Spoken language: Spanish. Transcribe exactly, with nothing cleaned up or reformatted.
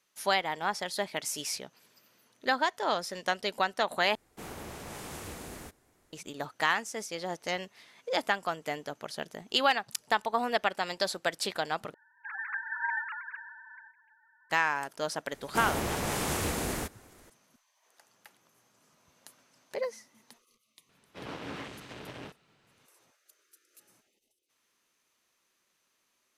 fuera, ¿no? Hacer su ejercicio. Los gatos, en tanto y cuanto jueguen y, y los canses y ellos estén, ellos están contentos, por suerte. Y bueno, tampoco es un departamento súper chico, ¿no? Porque acá todos apretujados, ¿no? Pero es...